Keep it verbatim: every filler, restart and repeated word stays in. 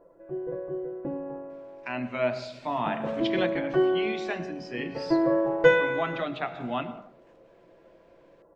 and verse five. We're just going to look at a few sentences from First John chapter one.